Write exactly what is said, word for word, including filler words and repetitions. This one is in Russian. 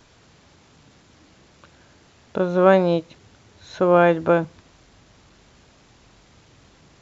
позвонить свадьба